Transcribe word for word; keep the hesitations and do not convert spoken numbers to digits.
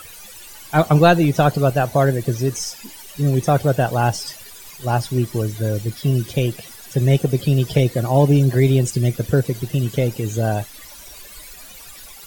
I'm glad that you talked about that part of it, because it's, you know, we talked about that last last week, was the bikini cake. To make a bikini cake and all the ingredients to make the perfect bikini cake is uh,